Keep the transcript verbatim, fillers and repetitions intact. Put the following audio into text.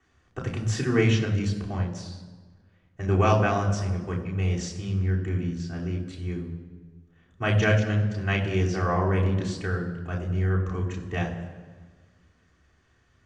But the consideration of these points and the well-balancing of what you may esteem your duties I leave to you. My judgment and ideas are already disturbed by the near approach of death.